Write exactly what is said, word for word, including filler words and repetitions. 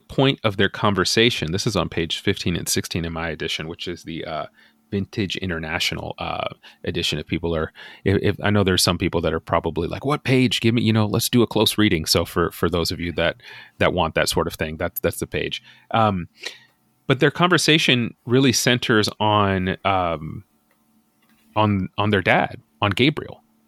point of their conversation, this is on page fifteen and sixteen in my edition, which is the uh, Vintage International uh, edition. If people are, if, if I know there's some people that are probably like, what page? Give me, you know, let's do a close reading. So for, for those of you that, that want that sort of thing, that's, that's the page. Um, but their conversation really centers on, um, on, on their dad, on Gabriel.